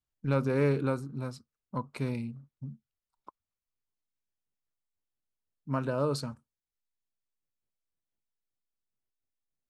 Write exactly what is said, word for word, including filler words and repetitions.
Las de, las, las, ok. Maldadosa.